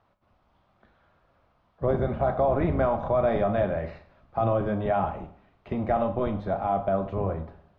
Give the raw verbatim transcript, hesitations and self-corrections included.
Roedd yn rhagori mewn chwaraeon eraill pan oedd yn iau, cyn ganolbwyntio ar bêl-droed.